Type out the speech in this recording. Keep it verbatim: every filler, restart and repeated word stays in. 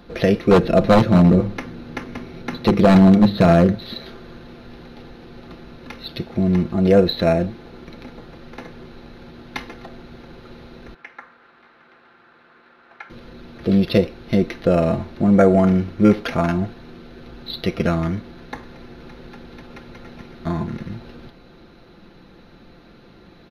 plate with upright handle, stick it on one of the sides, stick one on the other side, then you take, take the one by one roof tile, stick it on, um,